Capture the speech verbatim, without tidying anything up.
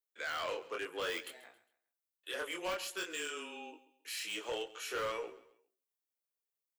now, but if, like, yeah. Have you watched the new She-Hulk show?